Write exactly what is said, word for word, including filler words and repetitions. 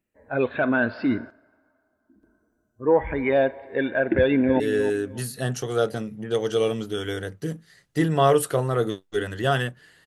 الخماسين Ruhiyat el-Erbe'in yol. Ee, biz en çok zaten bir de hocalarımız da öyle öğretti. Dil maruz kalınarak öğrenir. Yani